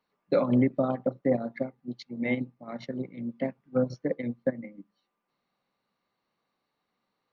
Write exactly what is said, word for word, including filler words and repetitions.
The only part of the aircraft which remained partially intact was the empennage.